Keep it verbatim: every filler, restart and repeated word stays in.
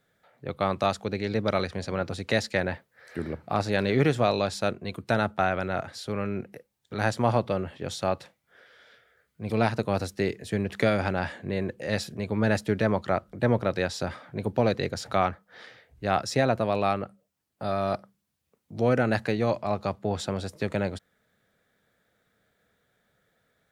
joka on taas kuitenkin liberalismin semmoinen tosi keskeinen Kyllä. asia, niin Yhdysvalloissa niin kuin tänä päivänä sun on lähes mahdoton, jos sä oot niin kuin lähtökohtaisesti synnyt köyhänä, niin edes niin kuin menestyy demokra- demokratiassa, niin kuin politiikassakaan. Ja siellä tavallaan äh, voidaan ehkä jo alkaa puhua semmoisesta jonkinnäköistä